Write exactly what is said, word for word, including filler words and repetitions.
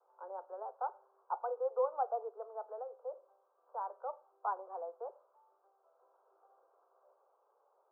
आणि आपल्याला आता आपण इथे दोन वाट्या घेतल्या म्हणजे आपल्याला इथे चार कप पाणी घालायचे.